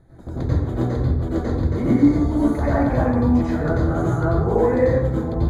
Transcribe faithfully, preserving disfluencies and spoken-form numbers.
И пускай колючка нас заводит